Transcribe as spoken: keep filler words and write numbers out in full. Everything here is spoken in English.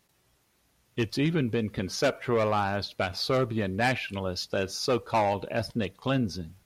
It's even been conceptualized by Serbian nationalists as so-called ethnic cleansing.